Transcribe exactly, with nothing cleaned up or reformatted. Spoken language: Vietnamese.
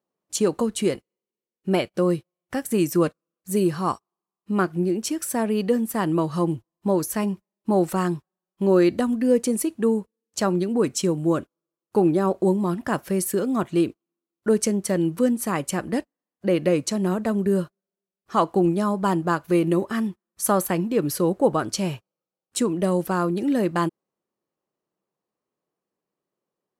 Triệu câu chuyện. Mẹ tôi, các dì ruột, dì họ, mặc những chiếc sari đơn giản màu hồng, màu xanh, màu vàng, ngồi đong đưa trên xích đu trong những buổi chiều muộn, cùng nhau uống món cà phê sữa ngọt lịm, đôi chân trần vươn dài chạm đất để đẩy cho nó đong đưa. Họ cùng nhau bàn bạc về nấu ăn, so sánh điểm số của bọn trẻ, chụm đầu vào những lời bàn